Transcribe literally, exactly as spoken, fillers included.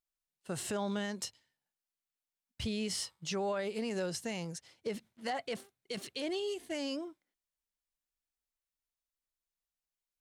fulfillment, peace, joy, any of those things. If that, if, if anything